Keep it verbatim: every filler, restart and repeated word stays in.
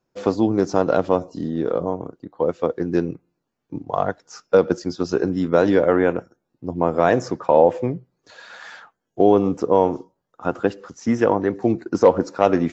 versuchen jetzt halt einfach die, äh, die Käufer in den Markt, äh, beziehungsweise in die Value Area nochmal reinzukaufen. Und äh, halt recht präzise auch an dem Punkt ist auch jetzt gerade die